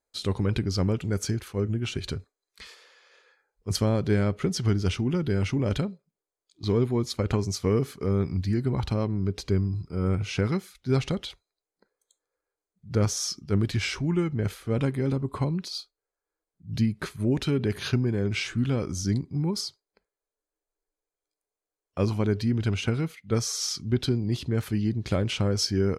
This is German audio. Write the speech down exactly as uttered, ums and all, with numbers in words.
Dokumente gesammelt und erzählt folgende Geschichte. Und zwar der Principal dieser Schule, der Schulleiter, soll wohl zweitausendzwölf äh, einen Deal gemacht haben mit dem äh, Sheriff dieser Stadt, dass, damit die Schule mehr Fördergelder bekommt, die Quote der kriminellen Schüler sinken muss. Also war der Deal mit dem Sheriff, dass bitte nicht mehr für jeden kleinen Scheiß hier